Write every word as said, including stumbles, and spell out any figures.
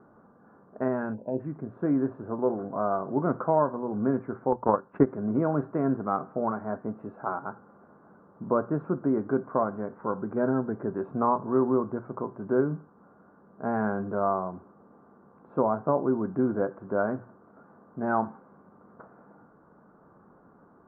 And as you can see, this is a little, uh, we're going to carve a little miniature folk art chicken. He only stands about four and a half inches high. But this would be a good project for a beginner because it's not real, real difficult to do. And um, so I thought we would do that today. Now,